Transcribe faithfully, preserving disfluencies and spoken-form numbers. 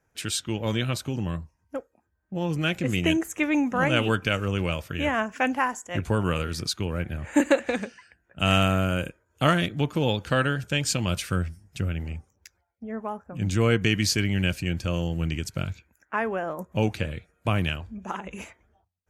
Your school. Oh, you don't have school tomorrow. Nope. Well, isn't that convenient? It's Thanksgiving break. Well, that worked out really well for you. Yeah, fantastic. Your poor brother is at school right now. uh, all right. Well, cool. Carter, thanks so much for joining me. You're welcome. Enjoy babysitting your nephew until Wendy gets back. I will. Okay. Bye now. Bye.